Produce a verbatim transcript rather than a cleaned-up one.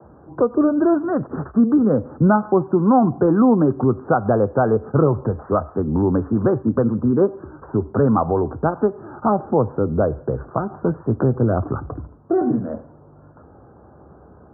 Totul îndrăzneț. Știi bine, n-a fost un om pe lume cruțat de ale tale răutăcioase glume și veșnic pentru tine, suprema voluptate a fost să dai pe față secretele aflate. E bine.